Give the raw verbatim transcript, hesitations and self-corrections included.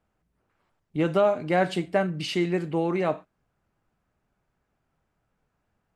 Ya da gerçekten bir şeyleri doğru yap